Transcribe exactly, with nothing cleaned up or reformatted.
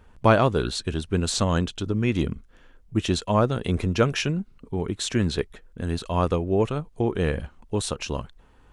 By others it has been assigned to the medium, which is either in conjunction or extrinsic, and is either water or air or such like.